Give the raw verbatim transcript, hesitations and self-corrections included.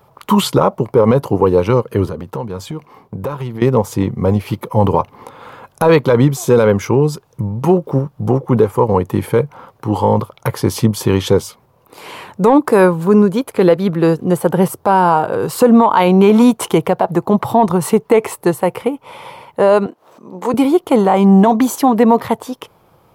Tout cela pour permettre aux voyageurs et aux habitants, bien sûr, d'arriver dans ces magnifiques endroits. Avec la Bible, c'est la même chose. Beaucoup, beaucoup d'efforts ont été faits pour rendre accessibles ces richesses. Donc, vous nous dites que la Bible ne s'adresse pas seulement à une élite qui est capable de comprendre ces textes sacrés. Euh, vous diriez qu'elle a une ambition démocratique ?